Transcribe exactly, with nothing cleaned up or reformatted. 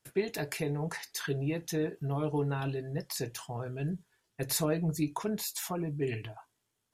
Bilderkennung trainierte neuronale Netze träumen, erzeugen sie kunstvolle Bilder.